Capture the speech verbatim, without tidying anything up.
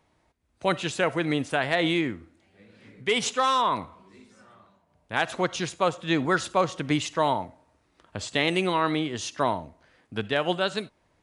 Point yourself with me and say, hey, you. Hey, you. Be strong. Be strong. That's what you're supposed to do. We're supposed to be strong. A standing army is strong. The devil doesn't